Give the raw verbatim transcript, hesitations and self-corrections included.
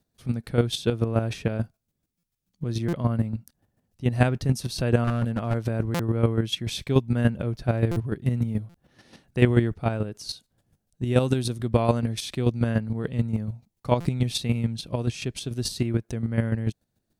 from the coasts of Elisha was your awning. The inhabitants of Sidon and Arvad were your rowers. Your skilled men, O Tyre, were in you. They were your pilots. The elders of Gebal and her skilled men were in you, caulking your seams, all the ships of the sea with their mariners.